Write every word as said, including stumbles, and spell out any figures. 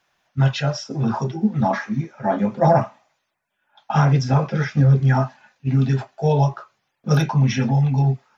на час виходу нашої радіопрограми. А від завтрашнього дня люди в Колок, Великому Жілонгу,